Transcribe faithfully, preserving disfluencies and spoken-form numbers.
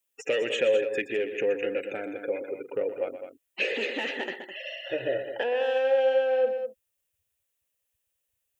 Start with Shelley to give Jordan enough time to come up with a crow pun. uh,